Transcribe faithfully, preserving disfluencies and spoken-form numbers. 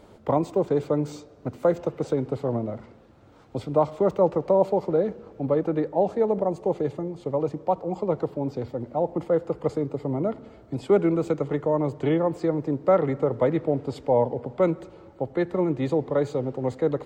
brandstofheffings met vyftig persent te verminder. Ons vandag voorstel ter tafel gelê om buite die algehele brandstofheffing, sowel as die padongelukkefondseffing, elk met vyftig persent te verminder, en sodoende Suid-Afrikaners drie rand sewentien per liter by die pomp te spaar op 'n punt waar petrol en dieselpryse met onderskeidelik